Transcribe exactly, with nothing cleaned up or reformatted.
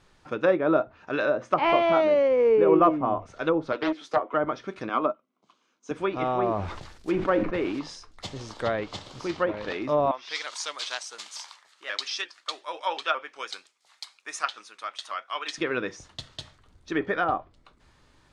So there you go, look, a little stuff starts happening, little love hearts, and also these will start growing much quicker now. Look, so if we if oh. we we break these, this is great. This if we break great. these, oh, I'm picking up so much essence. Yeah, we should. Oh oh oh no, I've been poisoned. This happens from time to time. Oh, we need to get rid of this. Jimmy, pick that up.